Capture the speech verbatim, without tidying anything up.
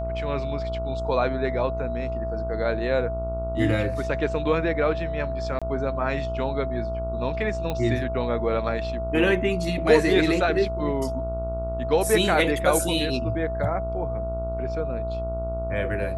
Tinha umas músicas, tipo, uns collabs legal também, que ele fazia com a galera. E, tipo, essa questão do underground mesmo, de ser uma coisa mais Djonga mesmo. Tipo, não que ele não ele... seja o Djonga agora, mas, tipo... Eu não entendi, mas começo, ele... sabe, tipo... Igual o B K, Sim, B K, é, tipo o começo assim... do B K, porra, impressionante. É verdade.